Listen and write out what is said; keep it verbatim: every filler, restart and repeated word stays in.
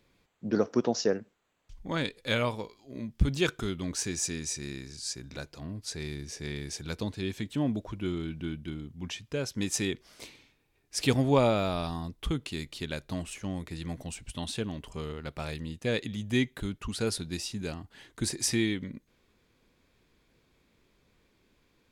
de leur potentiel. Ouais, et alors on peut dire que donc c'est, c'est, c'est, c'est de l'attente, c'est, c'est, c'est de l'attente et effectivement beaucoup de, de, de bullshit task, mais c'est ce qui renvoie à un truc qui est, qui est la tension quasiment consubstantielle entre l'appareil militaire et l'idée que tout ça se décide, à, que c'est, c'est